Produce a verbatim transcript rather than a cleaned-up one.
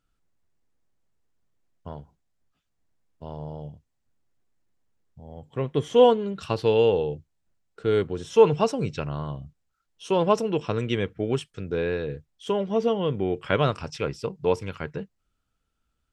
어, 어, 어, 그럼 또 수원 가서 그 뭐지 수원 화성 있잖아. 수원 화성도 가는 김에 보고 싶은데 수원 화성은 뭐 갈 만한 가치가 있어? 너가 생각할 때?